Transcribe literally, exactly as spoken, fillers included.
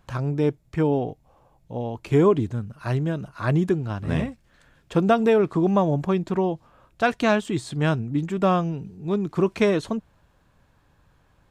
당대표 어, 계열이든 아니면 아니든 간에 네. 전당대회를 그것만 원포인트로 짧게 할 수 있으면 민주당은 그렇게 선